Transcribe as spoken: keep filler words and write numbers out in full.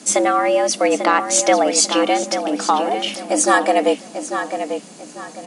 scenarios where you've got still a student in college. It's not going to be. It's not going to be. It's not going to